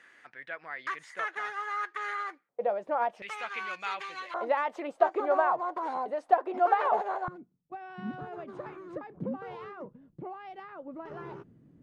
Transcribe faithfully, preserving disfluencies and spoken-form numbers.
Bamboo, don't worry, you can stop that. No, it's not actually stuck in your mouth, is it? Is it actually stuck in your mouth? Is it stuck in your mouth? Whoa, wait, try, try ply it out. Ply it out with like that.